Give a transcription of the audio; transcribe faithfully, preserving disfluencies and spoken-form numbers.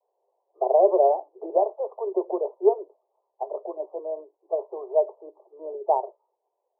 Va rebre diverses condecoracions en reconeixement dels seus èxits militars.